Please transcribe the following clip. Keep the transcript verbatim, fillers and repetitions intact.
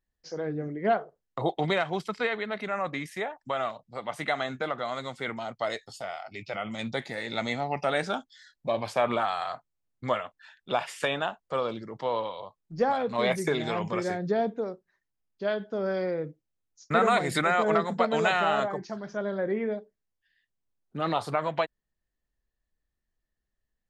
Será ella obligado. Ju- Mira, justo estoy viendo aquí una noticia. Bueno, pues, básicamente lo que vamos a confirmar, pare- o sea, literalmente que en la misma fortaleza va a pasar la, bueno, la cena, pero del grupo, Ya bueno, no esto voy a es decir el grupo, indignante, pero sí. Irán, ya esto, ya esto es, No, no, es que es tírame, una, esto una, es, tú compa- ponme en la una, cara, com- échame sal en la herida. no, no, es una compañía